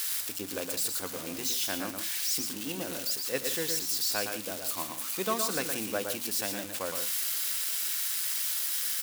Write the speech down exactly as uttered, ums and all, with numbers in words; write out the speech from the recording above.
If you'd like us to cover on this channel, simply email us at editors at society dot com. We'd also like to invite you to sign up for